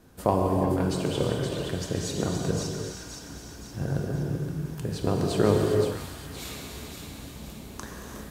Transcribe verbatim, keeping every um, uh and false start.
following their master's orders because they smelled this, uh, they smelled this robe.